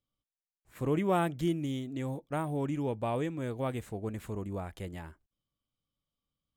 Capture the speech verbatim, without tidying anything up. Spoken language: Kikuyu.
Bũrũri wa Guinea nĩ ũrahũrirwo mbaũ ĩmwe gwa gĩbũgũ nĩ bũrũri wa Kenya.